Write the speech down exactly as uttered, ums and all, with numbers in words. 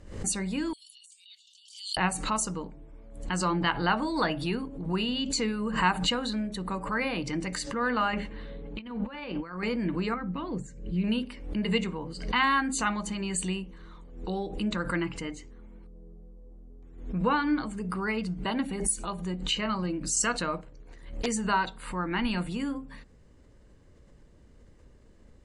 answer you as possible. As on that level, like you, we too have chosen to co-create and explore life in a way wherein we are both unique individuals and simultaneously all interconnected. One of the great benefits of the channeling setup is that for many of you,